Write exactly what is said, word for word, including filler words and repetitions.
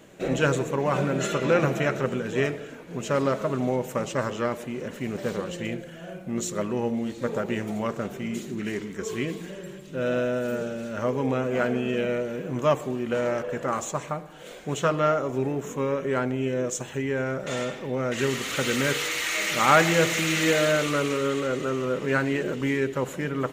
نجهزوا في أرواحنا لاستغلالهم في أقرب الأجال، وإن شاء الله قبل موفى شهر جاء في ألفين وثلاثة وعشرين نستغلوهم ويتمتع بهم المواطن في ولاية القصرين. آه هذوما يعني آه انضافوا إلى قطاع الصحة، وإن شاء الله ظروف آه يعني صحية آه وجودة خدمات عالية في آه يعني بتوفير